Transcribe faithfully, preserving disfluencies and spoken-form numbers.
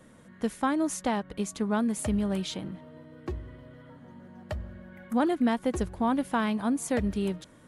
The final step is to run the simulation. One of methods of quantifying uncertainty of